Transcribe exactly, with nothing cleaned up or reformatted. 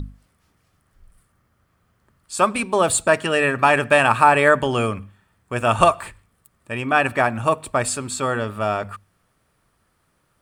Some people have speculated it might have been a hot air balloon with a hook, that he might have gotten hooked by some sort of uh,